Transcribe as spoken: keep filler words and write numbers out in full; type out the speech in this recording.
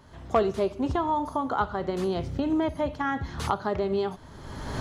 پلی‌تکنیک هنگ کنگ، آکادمی فیلم پکن، آکادمی